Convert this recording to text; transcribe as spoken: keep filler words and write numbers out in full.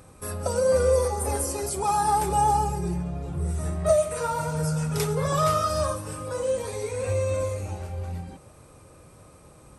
Oh, this is why I love you, because you love me.